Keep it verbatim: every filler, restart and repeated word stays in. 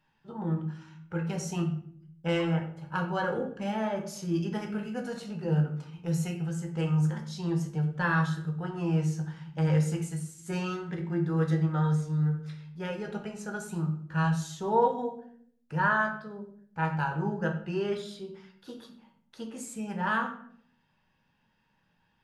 todo mundo. Porque assim, é, agora o pet, e daí por que que eu tô te ligando? Eu sei que você tem uns gatinhos, você tem o Tacho, que eu conheço, é, eu sei que você sempre cuidou de animalzinho. E aí eu tô pensando assim, cachorro, gato, tartaruga, peixe, que, que, que que será?